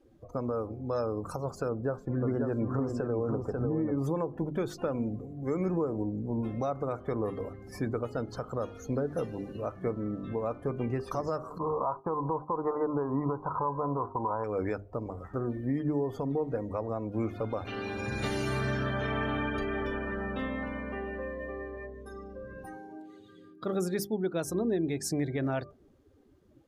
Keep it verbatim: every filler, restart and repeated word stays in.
Атканда қазақша жақсы билбеген жерин кыргызча деп ойлоп кетти. Звонокты күтөсүз да өмүр бою бул бул бардык актерлордо бар. Сизди качан чакырат? Ушундай да бул актердин бул актердин кеч казак актер достор келгенде үйгө чакыра албайм деп ошол аябай уят да мага. Бир үйлүү болсом болду, эми калган буюрса бар. Кыргыз Республикасынын эмгек сиңирген арт